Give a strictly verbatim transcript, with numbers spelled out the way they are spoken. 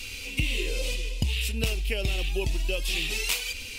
Yeah, it's another Carolina boy production.